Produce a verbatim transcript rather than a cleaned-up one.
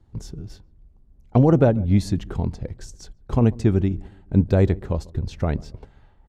And what about usage contexts, connectivity and data cost constraints?